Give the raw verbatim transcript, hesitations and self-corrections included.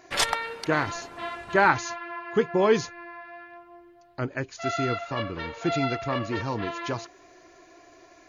Gas! Gas! Quick, boys! An ecstasy of fumbling, fitting the clumsy helmets just